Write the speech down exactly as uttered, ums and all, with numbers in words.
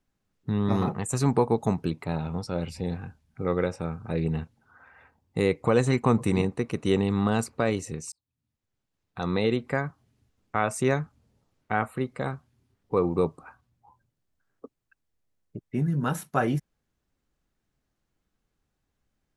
Mm, Ajá. esta es un poco complicada. Vamos a ver si ah, logras a- adivinar. Eh, ¿cuál es el Ok. continente que tiene más países? ¿América, Asia, África o Europa? Tiene más países.